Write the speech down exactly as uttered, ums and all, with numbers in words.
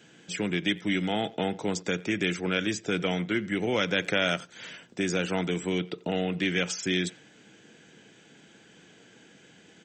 De dépouillement ont constaté des journalistes dans deux bureaux à Dakar. Des agents de vote ont déversé